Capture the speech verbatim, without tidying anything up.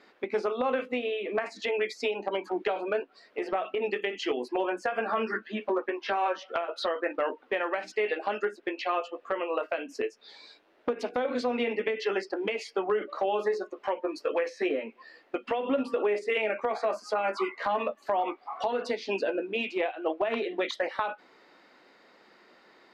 because a lot of the messaging we've seen coming from government is about individuals. More than seven hundred people have been charged, uh, sorry, been, been arrested, and hundreds have been charged with criminal offences. But to focus on the individual is to miss the root causes of the problems that we're seeing. The problems that we're seeing across our society come from politicians and the media and the way in which they have